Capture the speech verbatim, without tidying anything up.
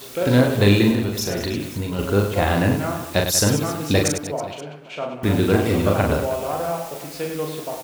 പിന്നെ ഡെല്ലിൻ്റെ വെബ്സൈറ്റിൽ നിങ്ങൾക്ക് കാനൺ, എപ്സൺ, ലെക്സ് പ്രിന്റുകൾ എന്നിവ കണ്ടെത്താം.